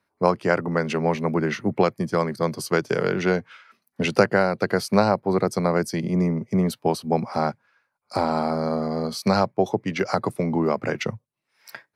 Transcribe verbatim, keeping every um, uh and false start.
veľký argument, že možno budeš uplatniteľný v tomto svete. Vieš, že, že taká, taká snaha pozerať sa na veci iným, iným spôsobom a, a snaha pochopiť, že ako fungujú a prečo.